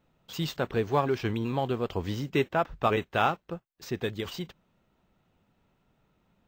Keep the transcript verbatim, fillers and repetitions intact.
six. À prévoir le cheminement de votre visite étape par étape, c'est-à-dire site